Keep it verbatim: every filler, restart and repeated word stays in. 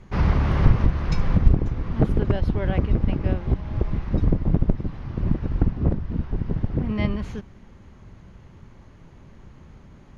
That's the best word I can think of. And then this is